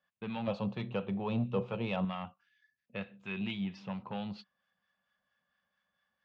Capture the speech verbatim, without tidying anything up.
Det är många som tycker att det går inte att förena ett liv som konst